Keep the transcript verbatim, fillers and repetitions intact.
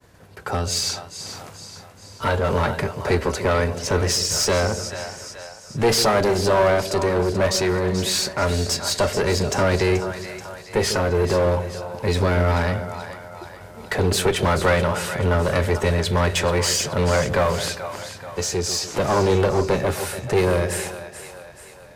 because I don't like people to go in. So this uh, this side of the door I have to deal with messy rooms and stuff that isn't tidy. This side of the door is where I can switch my brain off and know that everything is my choice and where it goes. This is the only little bit of the earth